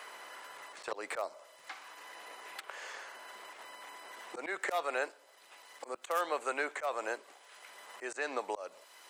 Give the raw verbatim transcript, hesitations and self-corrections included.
till he come. The new covenant, the term of the new covenant is in the blood.